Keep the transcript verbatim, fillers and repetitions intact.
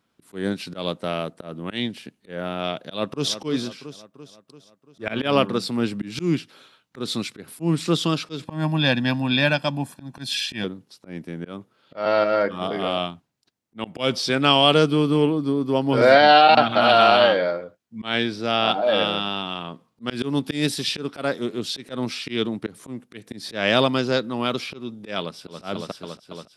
foi antes dela estar tá, tá doente, é a, ela trouxe ela coisas. Trouxe, ela trouxe, ela trouxe, ela trouxe, e ali ela trouxe umas bijus, trouxe uns perfumes, trouxe umas coisas pra minha mulher. E minha mulher acabou ficando com esse cheiro, você tá entendendo? Ah, que ah, legal. Ah, não pode ser na hora do, do, do, do amorzinho. É, ah, é. Mas, a, ah, é. a, mas eu não tenho esse cheiro, cara. Eu, eu sei que era um cheiro, um perfume que pertencia a ela, mas não era o cheiro dela, sei lá, sei lá, sei lá, sei lá.